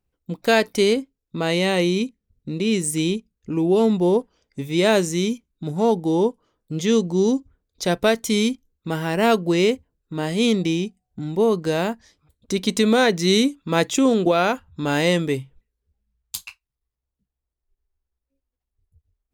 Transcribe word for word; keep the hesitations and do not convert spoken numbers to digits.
mkate, mayai, ndizi, luombo, viazi, mhogo, njugu, chapati, maharagwe, mahindi, mboga, tikitimaji, machungwa, maembe.